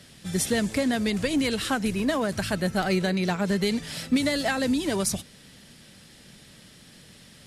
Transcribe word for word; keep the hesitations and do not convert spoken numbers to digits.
الإسلام كان من بين الحاضرين وتحدث أيضا إلى عدد من الإعلاميين وصحفيين